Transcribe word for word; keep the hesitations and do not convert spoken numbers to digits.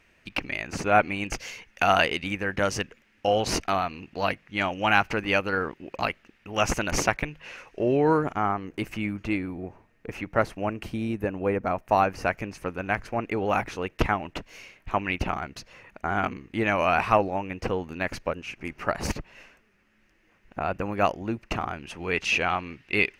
command. So that means uh, it either does it all um, like you know one after the other, like less than a second, or um, if you do if you press one key then wait about five seconds for the next one, it will actually count how many times um, you know uh, how long until the next button should be pressed. Uh, then we got loop times, which um, it